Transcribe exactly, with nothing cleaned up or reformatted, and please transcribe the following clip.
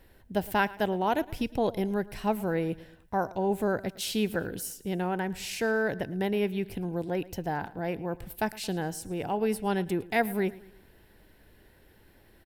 the fact that a lot of people in recovery are overachievers, you know, and I'm sure that many of you can relate to that, right? We're perfectionists. We always want to do every